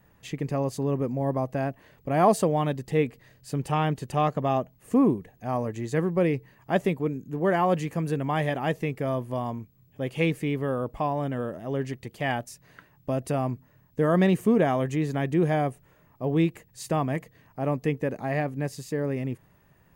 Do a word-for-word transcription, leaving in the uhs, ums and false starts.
She can tell us a little bit more about that. But I also wanted to take some time to talk about food allergies. Everybody, I think when the word allergy comes into my head, I think of um, like hay fever or pollen or allergic to cats. But um, there are many food allergies, and I do have a weak stomach. I don't think that I have necessarily any